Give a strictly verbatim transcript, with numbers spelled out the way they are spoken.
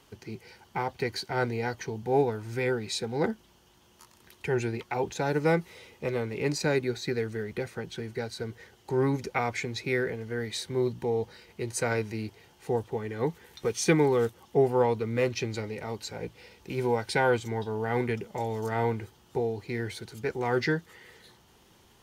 But the optics on the actual bowl are very similar in terms of the outside of them, and on the inside you'll see they're very different. So you've got some grooved options here and a very smooth bowl inside the four point oh, but similar overall dimensions on the outside. The Evo X R is more of a rounded all-around bowl here, so it's a bit larger.